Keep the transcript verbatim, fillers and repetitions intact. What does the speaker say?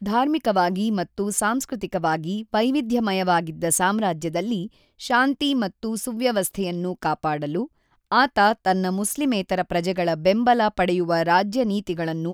ಧಾರ್ಮಿಕವಾಗಿ ಮತ್ತು ಸಾಂಸ್ಕೃತಿಕವಾಗಿ ವೈವಿಧ್ಯಮಯವಾಗಿದ್ದ ಸಾಮ್ರಾಜ್ಯದಲ್ಲಿ ಶಾಂತಿ ಮತ್ತು ಸುವ್ಯವಸ್ಥೆಯನ್ನು ಕಾಪಾಡಲು, ಆತ ತನ್ನ ಮುಸ್ಲಿಮೇತರ ಪ್ರಜೆಗಳ ಬೆಂಬಲ ಪಡೆಯುವ ರಾಜ್ಯ ನೀತಿಗಳನ್ನು